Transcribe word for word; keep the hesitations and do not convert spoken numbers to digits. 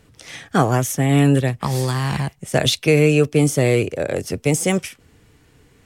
Olá, Sandra. Olá. Sabes que eu pensei, eu penso sempre,